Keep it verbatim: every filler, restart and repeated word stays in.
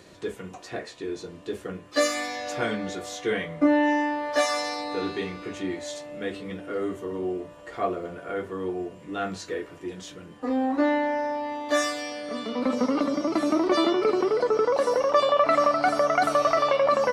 different textures and different tones of string that are being produced, making an overall colour and overall landscape of the instrument.